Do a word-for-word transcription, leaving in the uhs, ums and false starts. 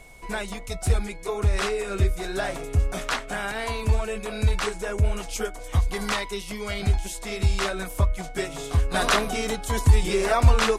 Now you can tell me go to hell if you like it. Uh, I ain't one of them niggas that wanna trip. Get mad cause you ain't interested in yelling, fuck you bitch. Now don't get it twisted, yeah, I'ma look